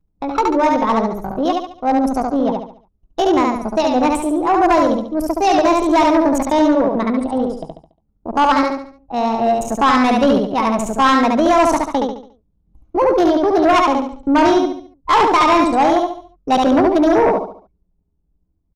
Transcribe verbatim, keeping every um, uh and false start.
الحج واجب على المستطيع، والمستطيع إما مستطيع بنفسه أو بغيره. مستطيع بنفسه يعني ممكن سكين يروح ما عندوش أي إشكال، وطبعا استطاعة مادية يعني استطاعة مادية وصحية. ممكن يكون الواحد مريض أو تعبان شوية لكن ممكن يروح،